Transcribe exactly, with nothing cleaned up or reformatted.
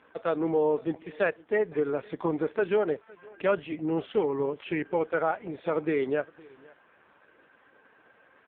numero ventisette della seconda stagione, che oggi non solo ci riporterà in Sardegna,